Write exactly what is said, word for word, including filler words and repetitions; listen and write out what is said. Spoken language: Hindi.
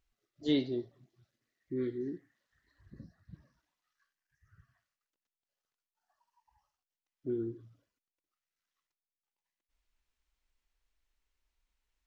जी जी। हम्म हम्म। हम्म।